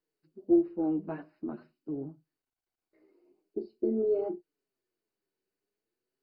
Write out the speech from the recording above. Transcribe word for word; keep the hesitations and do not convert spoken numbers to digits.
Berufung, was machst du? Ich bin jetzt